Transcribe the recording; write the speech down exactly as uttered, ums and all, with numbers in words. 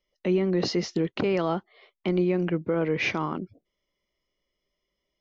a younger sister Kayla, and a younger brother Sean.